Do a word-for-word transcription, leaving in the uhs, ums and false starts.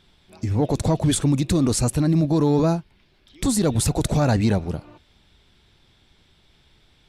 ibiboko twakubiswe mu gitondo saa sita na nimugoroba tuzira gusa ko twarabirabura.